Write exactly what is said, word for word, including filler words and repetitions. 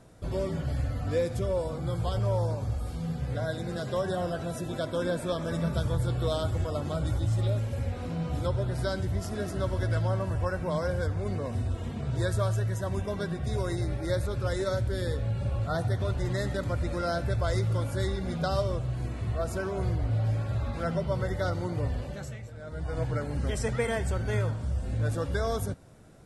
De hecho, no en vano las eliminatorias o las clasificatorias de Sudamérica están conceptuadas como las más difíciles. No porque sean difíciles, sino porque tenemos a los mejores jugadores del mundo. Y eso hace que sea muy competitivo y, y eso traído a este, a este continente, en particular a este país, con seis invitados, va a ser un, una Copa América del Mundo. Realmente no pregunto. ¿Qué se espera del sorteo? El sorteo se